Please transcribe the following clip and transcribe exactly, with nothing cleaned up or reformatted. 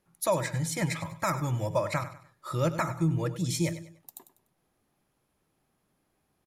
造成现场大规模爆炸和大规模地陷。